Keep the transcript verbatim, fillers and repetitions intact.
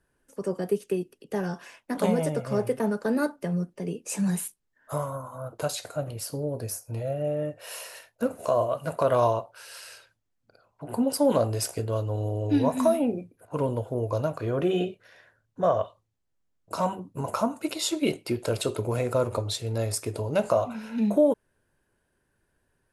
ことができていたら、なんかええ、もうちょっと変わってたええ。のかなって思ったりします。ああ、確かにそうですね。なんか、だから、僕もそうなんですけど、あの、うんうん。若い頃の方がなんかより、まあ、完、まあ、完璧主義って言ったらちょっと語弊があるかもしれないですけど、なんか、うんうん。